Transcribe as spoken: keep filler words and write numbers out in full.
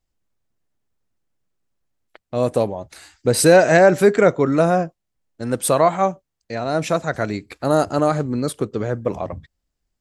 اه طبعا. بس هي هي الفكره كلها ان بصراحه، يعني انا مش هضحك عليك، انا انا واحد من الناس كنت بحب العربي.